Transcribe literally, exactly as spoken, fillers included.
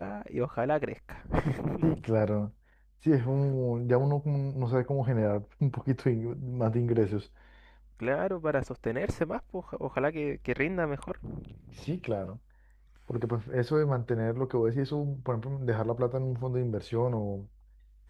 ah, y ojalá crezca. Sí, claro. Sí, es un, ya uno como no sabe cómo generar un poquito de ing- más de ingresos. Claro, para sostenerse más, pues, oja- ojalá que, que rinda mejor. Sí, claro. Porque pues eso de mantener lo que vos decís, un- por ejemplo, dejar la plata en un fondo de inversión o,